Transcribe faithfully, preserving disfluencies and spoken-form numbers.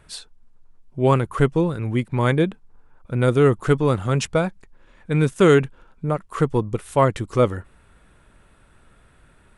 One a cripple and weak-minded, another a cripple and hunchback, and the third not crippled but far too clever.